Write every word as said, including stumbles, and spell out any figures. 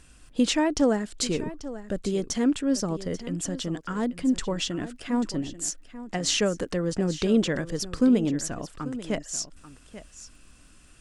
He tried to laugh too, but the attempt resulted in such an odd contortion of countenance as showed that there was no danger of his pluming himself on the kiss.